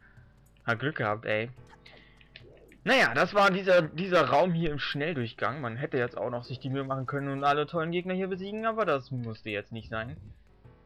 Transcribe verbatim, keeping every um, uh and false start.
Hat Glück gehabt, ey. Naja, das war dieser, dieser Raum hier im Schnelldurchgang. Man hätte jetzt auch noch sich die Mühe machen können und alle tollen Gegner hier besiegen, aber das musste jetzt nicht sein.